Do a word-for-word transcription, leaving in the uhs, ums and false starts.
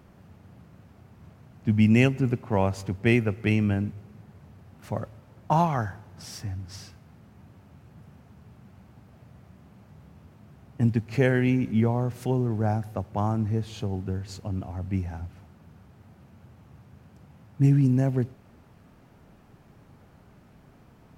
to be nailed to the cross to pay the payment for our sins and to carry your full wrath upon His shoulders on our behalf. May we never